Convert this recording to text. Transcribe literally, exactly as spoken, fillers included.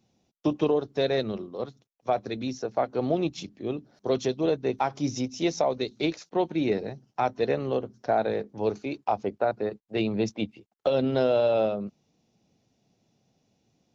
tuturor terenurilor, va trebui să facă municipiul procedură de achiziție sau de expropriere a terenurilor care vor fi afectate de investiții. În